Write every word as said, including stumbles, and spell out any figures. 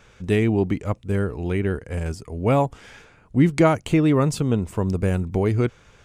Day will be up there later as well. We've got Kaylee Runciman from the band Boyhood.